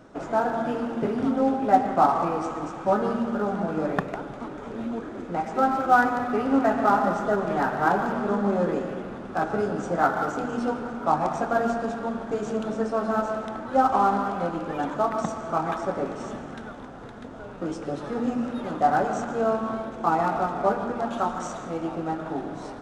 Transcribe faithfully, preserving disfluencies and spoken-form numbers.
Starting Trino Leppa is Pony Romujori. Next one to ride Trino Leppa Estonia Raidi Romujori. Katriin Sirak ja Sinisuk kaheksa karistuspunkti esimeses osas ja aeg nelikümmend kaks kaheksateist. Võistlust juhib Linda Raiskio ajaga kolmkümmend kaks nelikümmend kuus.